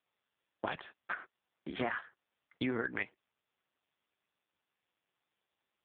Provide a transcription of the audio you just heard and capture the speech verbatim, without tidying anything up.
What? Yeah, you heard me.